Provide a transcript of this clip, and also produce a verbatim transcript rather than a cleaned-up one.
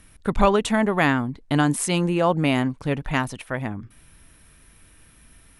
Cropole turned around, and on seeing the old man, cleared a passage for him.